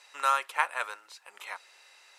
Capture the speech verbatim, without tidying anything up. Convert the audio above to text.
Nah, Cat Evans and Cap.